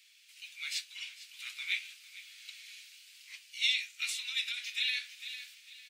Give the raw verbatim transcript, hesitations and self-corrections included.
um pouco mais cru o tratamento. E a sonoridade dele é